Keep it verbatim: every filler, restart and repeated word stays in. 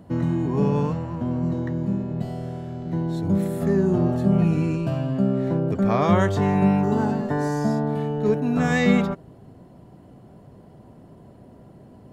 So fill to me the parting glass. Good night.